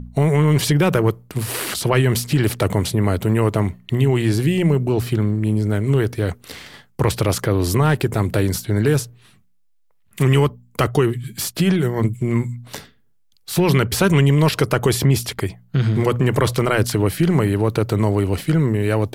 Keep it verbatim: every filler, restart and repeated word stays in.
Он, он всегда-то вот в своем стиле в таком снимает. У него там «Неуязвимый» был фильм, я не знаю, ну, это я просто рассказываю, «Знаки», там «Таинственный лес». У него такой стиль, он, сложно описать, но немножко такой с мистикой. Угу. Вот мне просто нравятся его фильмы, и вот это новый его фильм, я вот